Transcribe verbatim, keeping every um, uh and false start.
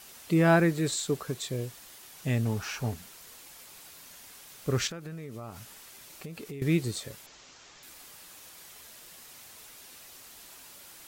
ત્યારે જે સુખ છે એનું શું? પૃષદની વાત કંઈક એવી જ છે.